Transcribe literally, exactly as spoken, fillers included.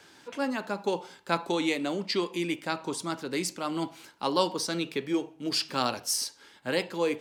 klanja kako, kako je naučio ili kako smatra da je ispravno. Allahov poslanik je bio muškarac. Rekao je